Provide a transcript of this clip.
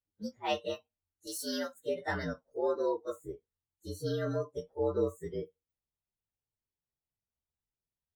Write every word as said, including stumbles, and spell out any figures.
に変えて、自信をつけるための行動を起こす。自信を持って行動する。